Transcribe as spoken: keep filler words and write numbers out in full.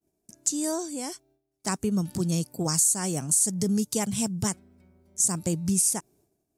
Kecil ya, tapi mempunyai kuasa yang sedemikian hebat sampai bisa